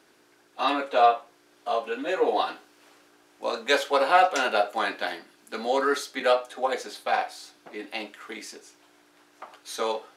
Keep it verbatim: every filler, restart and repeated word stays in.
on the top of the middle one. Well, guess what happened at that point in time? The motor speed up twice as fast. It increases. So